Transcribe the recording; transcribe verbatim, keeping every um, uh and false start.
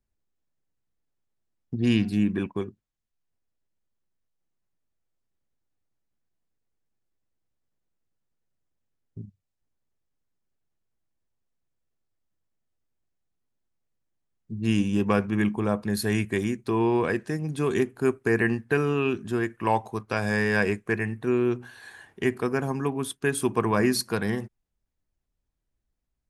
जी जी बिल्कुल। जी ये बात भी बिल्कुल आपने सही कही। तो आई थिंक जो एक पेरेंटल जो एक क्लॉक होता है, या एक पेरेंटल, एक अगर हम लोग उस पे सुपरवाइज करें।